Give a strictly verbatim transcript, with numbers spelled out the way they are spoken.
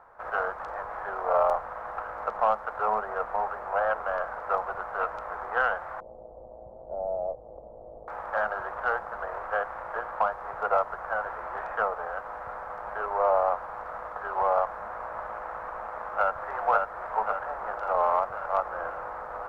into uh, the possibility of moving land masses over the surface of the Earth. Uh, and it occurred to me that this might be a good opportunity to show there to uh, to uh, uh, see what people's opinions are on, on this.